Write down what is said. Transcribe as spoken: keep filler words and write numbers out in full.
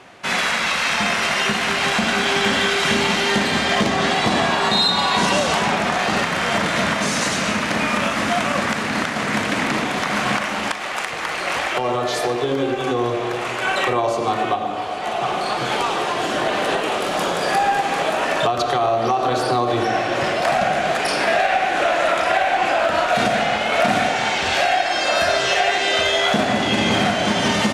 Na číslo devět Mido Krásov na chyba. Bačka, dva trestné hody.